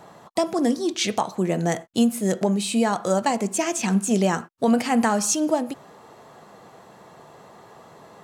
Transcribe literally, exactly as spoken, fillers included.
但不能一直保护人们，因此我们需要额外的加强剂量。我们看到新冠病